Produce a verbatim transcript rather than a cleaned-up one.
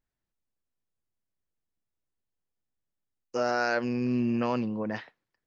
Ah, no, ninguna.